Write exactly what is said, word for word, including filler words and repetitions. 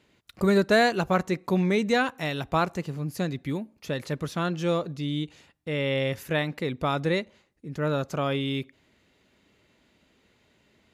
Come detto te, la parte commedia è la parte che funziona di più, cioè c'è il personaggio di eh, Frank, il padre, interpretato da Troy